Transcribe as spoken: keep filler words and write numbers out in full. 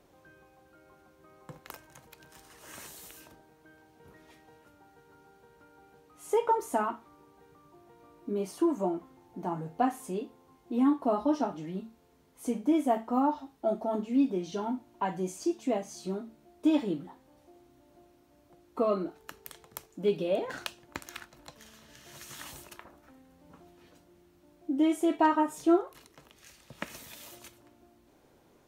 C'est comme ça. Mais souvent, dans le passé et encore aujourd'hui, ces désaccords ont conduit des gens à des situations terribles, comme des guerres, des séparations,